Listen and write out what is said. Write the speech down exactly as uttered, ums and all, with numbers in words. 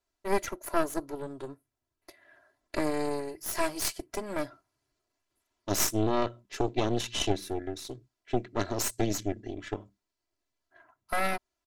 Ve çok fazla bulundum. Ee, sen hiç gittin mi? Aslında çok yanlış kişiye söylüyorsun. Çünkü ben aslında İzmir'deyim şu an. Aa,